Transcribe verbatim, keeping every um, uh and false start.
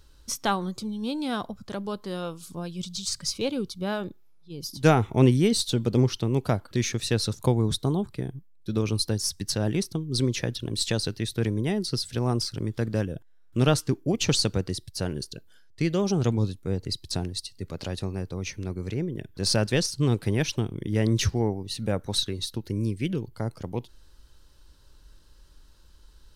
Стал, но тем не менее опыт работы в юридической сфере у тебя есть. Да, он есть, потому что, ну как, ты еще все софтковые установки, ты должен стать специалистом замечательным. Сейчас эта история меняется с фрилансерами и так далее. Но раз ты учишься по этой специальности, ты должен работать по этой специальности. Ты потратил на это очень много времени. И, соответственно, конечно, я ничего у себя после института не видел, как работать.